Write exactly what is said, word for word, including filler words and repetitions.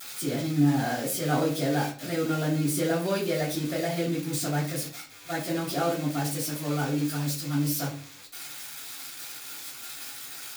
Siellä, siellä oikealla reunalla, niin siellä voi vielä kiipeillä helmikuussa, vaikka, vaikka ne onkin auringonpaisteessa, kun ollaan yli kaksituhatta.